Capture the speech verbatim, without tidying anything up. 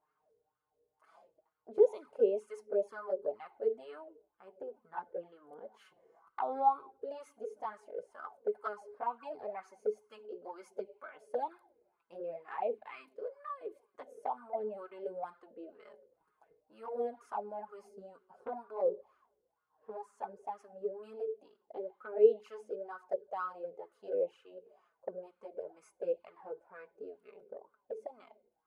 Just in case this person will connect with you, I think not really much. Um, please distance yourself, because having a narcissistic, egoistic person in your life, I don't know if that's someone you really want to be with. You want someone who's you, humble, who has some sense of humility, and courageous enough to tell you that he or she committed a mistake and have hurt you, Virgo. Isn't it?